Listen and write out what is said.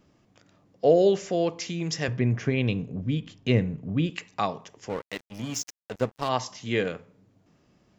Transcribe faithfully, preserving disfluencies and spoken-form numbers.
All four teams have been training week in, week out for at least the past year.